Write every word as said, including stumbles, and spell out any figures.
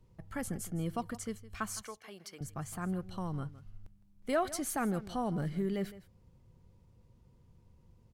their presence in the evocative pastoral paintings by Samuel Palmer. The artist Samuel Palmer, who lived